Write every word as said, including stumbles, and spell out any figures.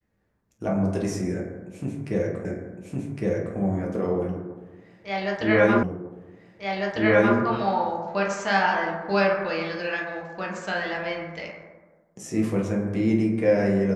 La motricidad, queda, queda como mi otro abuelo. Ya el otro era más, Igual, ya el otro era más igual, como fuerza del cuerpo y el otro era como fuerza de la mente. sí, fuerza empírica y el